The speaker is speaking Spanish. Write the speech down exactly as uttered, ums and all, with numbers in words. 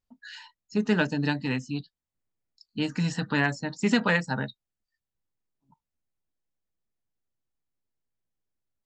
Sí te lo tendrían que decir. Y es que sí se puede hacer, sí se puede saber.